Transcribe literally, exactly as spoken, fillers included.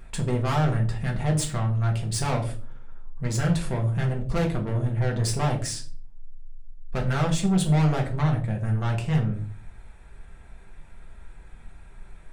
to be violent and headstrong like himself, resentful and implacable in her dislikes. But now she was more like Monica than like him.